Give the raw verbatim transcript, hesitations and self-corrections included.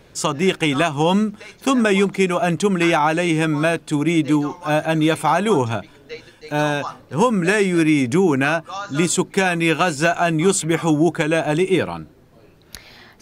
صديقي لهم، ثم يمكن أن تملي عليهم ما تريد أن يفعلوه. هم لا يريدون لسكان غزة أن يصبحوا وكلاء لإيران.